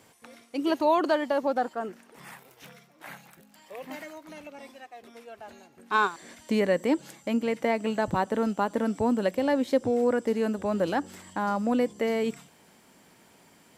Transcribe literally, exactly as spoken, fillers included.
ఇంట్లో తోడు దడిట పోతారు కందు ತೀರತೆ ಎಂಕ್ಲೆತ್ತೆ ಆಗಲ್ದ ಪಾತ್ರ ಒಂದು ಪಾತ್ರ ಒಂದು ಪೋಂದಲ್ಲ ಕೆಲ ವಿಷಯ ಪೂರ ತಿರಿ ಒಂದು ಪೋಂದಲ್ಲ ಮೂಲೆತ್ತೆ